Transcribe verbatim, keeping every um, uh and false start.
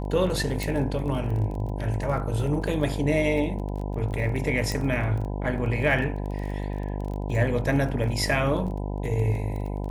todo lo selecciona en torno al, al tabaco. Yo nunca imaginé, porque viste que al ser una, algo legal y algo tan naturalizado, eh,